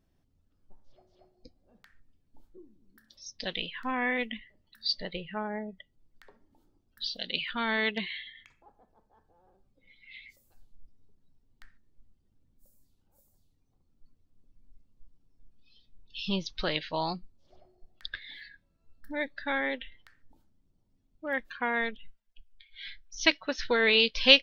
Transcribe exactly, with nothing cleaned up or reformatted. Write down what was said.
Study hard, study hard, study hard. He's playful. Work hard, work hard. Sick with worry, take